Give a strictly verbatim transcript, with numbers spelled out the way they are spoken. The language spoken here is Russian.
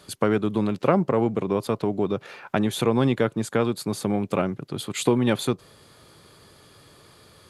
исповедует Дональд Трамп про выборы двадцатого года, они все равно никак не сказываются на самом Трампе. То есть вот что у меня все